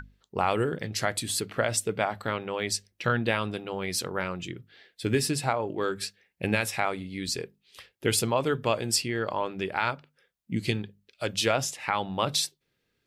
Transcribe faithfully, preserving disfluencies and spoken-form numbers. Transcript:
louder and try to suppress the background noise, turn down the noise around you. So this is how it works, and that's how you use it. There's some other buttons here on the app. You can adjust how much